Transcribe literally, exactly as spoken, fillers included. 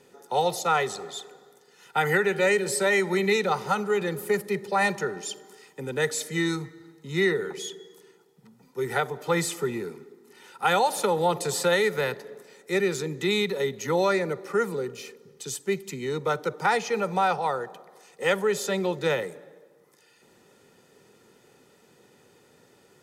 all sizes. I'm here today to say we need one hundred fifty planters in the next few years. We have a place for you. I also want to say that it is indeed a joy and a privilege to speak to you, but the passion of my heart every single day